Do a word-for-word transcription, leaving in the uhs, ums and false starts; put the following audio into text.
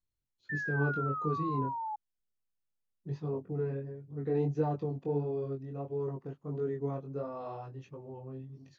sistemato qualcosina. Mi sono pure organizzato un po' di lavoro per quanto riguarda, diciamo, il